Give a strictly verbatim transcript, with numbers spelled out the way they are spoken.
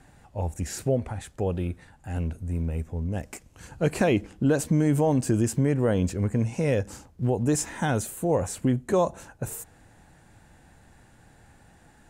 of the Swamp Ash body and the maple neck. Okay, let's move on to this mid-range and we can hear what this has for us. We've got a